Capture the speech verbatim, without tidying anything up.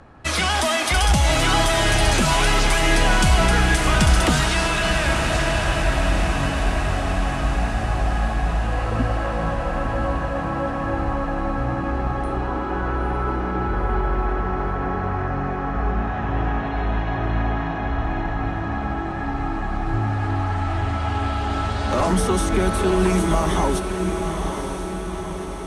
I'm so scared to leave my house.